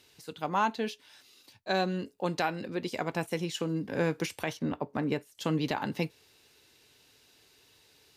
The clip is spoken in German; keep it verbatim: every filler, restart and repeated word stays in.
nicht so dramatisch. Ähm, und dann würde ich aber tatsächlich schon äh, besprechen, ob man jetzt schon wieder anfängt.